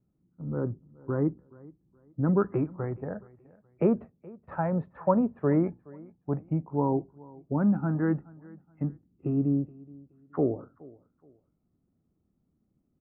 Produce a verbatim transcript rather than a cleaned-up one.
The right, number eight right there. eight times twenty-three would equal one hundred eighty-four.